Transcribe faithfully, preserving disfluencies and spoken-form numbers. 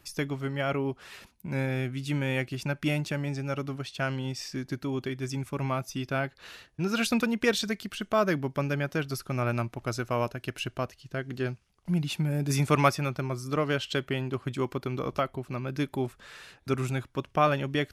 z tego wymiaru widzimy jakieś napięcia między narodowościami z tytułu tej dezinformacji, tak? No zresztą to nie pierwszy taki przypadek, bo pandemia też doskonale nam pokazywała takie przypadki, tak? Gdzie mieliśmy dezinformację na temat zdrowia, szczepień, dochodziło potem do ataków na medyków, do różnych podpaleń obiektów